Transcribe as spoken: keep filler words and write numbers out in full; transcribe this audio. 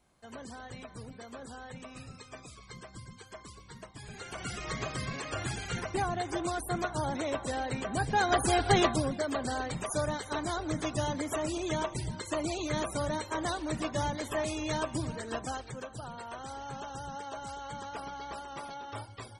मल्हारी गूंजा मल्हारी प्यार जी मौसम आहे प्यारी मता वसे पई बूंद मनाई सोरा आना मुझी गाल सहीया सहीया सोरा आना मुझी गाल सहीया भूल लभा कुर्बा